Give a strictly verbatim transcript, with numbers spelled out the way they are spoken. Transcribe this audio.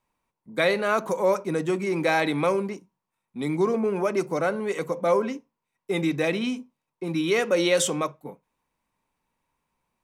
Gaynaako o ina jogii ngaari mawndi, ndi nguru mum waɗi ko ranwi e ko ɓawli, e ndi darii, e ndi yeeɓa yeeso makko.